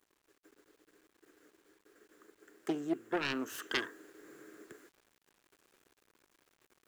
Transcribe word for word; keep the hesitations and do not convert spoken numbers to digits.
ты ебанушка